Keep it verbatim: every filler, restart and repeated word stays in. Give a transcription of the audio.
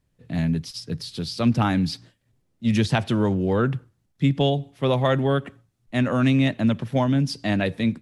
And it's it's just sometimes you just have to reward people for the hard work and earning it and the performance. And I think